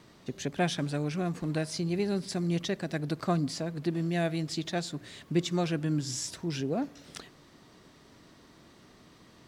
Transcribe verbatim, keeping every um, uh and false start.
Przepraszam, założyłam fundację, nie wiedząc, co mnie czeka tak do końca. Gdybym miała więcej czasu, być może bym stchórzyła.